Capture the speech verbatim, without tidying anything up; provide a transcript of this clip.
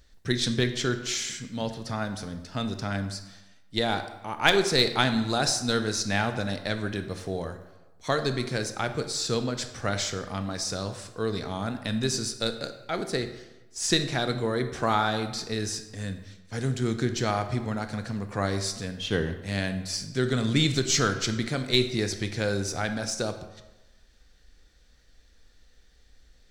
preached in big church multiple times. I mean, tons of times. Yeah, I would say I'm less nervous now than I ever did before. Partly because I put so much pressure on myself early on. And this is, a, a, I would say, sin category. Pride is, and if I don't do a good job, people are not going to come to Christ. And, sure. and they're going to leave the church and become atheists because I messed up.